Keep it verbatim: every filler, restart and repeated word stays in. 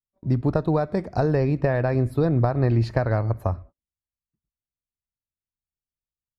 Diputatu batek alde egitea eragin zuen barne liskargaratza.